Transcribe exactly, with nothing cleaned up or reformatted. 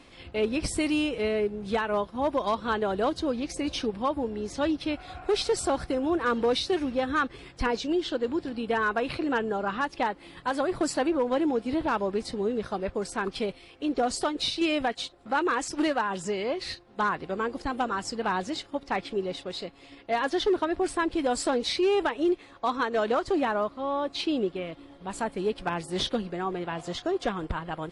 یک سری یراق‌ها و آهن‌آلات و یک سری چوب‌ها و میزهایی که پشت ساختمون انباشته روی هم تجمیع شده بود رو دیدم و این خیلی من ناراحت کرد. از آقای خسروی به عنوان مدیر روابط عمومی میخوام بپرسم که این داستان چیه و چ... و مسئول ورزش. بله به من گفتم و مسئول ورزش خب تکمیلش باشه. ازشون میخوام بپرسم که داستان چیه و این آهن‌آلات و یراق‌ها چی میگه وسط یک ورزشگاهی به نام ورزشگاه جهان پهلوان.